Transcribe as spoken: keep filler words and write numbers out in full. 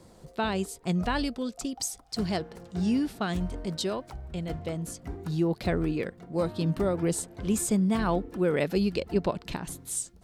advice and valuable tips to help you find a job and advance your career. Work in Progress. Listen now wherever you get your podcasts.